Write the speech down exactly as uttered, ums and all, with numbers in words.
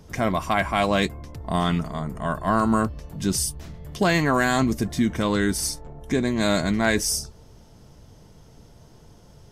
kind of a high highlight on, on our armor. Just playing around with the two colors, getting a, a nice